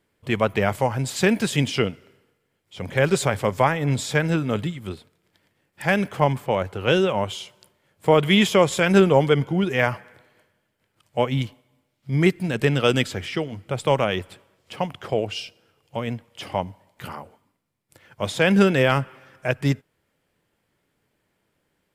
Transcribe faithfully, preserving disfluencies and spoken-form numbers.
Det var derfor, han sendte sin søn, som kaldte sig for vejen, sandheden og livet. Han kom for at redde os, for at vise os sandheden om, hvem Gud er. Og i midten af den redningsaktion, der står der et tomt kors og en tom grav. Og sandheden er, at det